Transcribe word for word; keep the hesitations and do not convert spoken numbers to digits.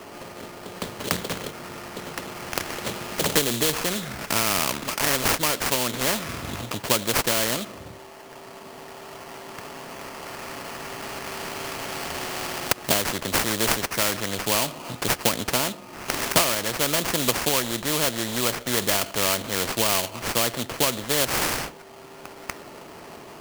In addition, um, I have a smartphone here. You can plug this guy in. As you can see, this is charging as well at this point in time. Alright, as I mentioned before, you do have your U S B adapter on here as well. So I can plug this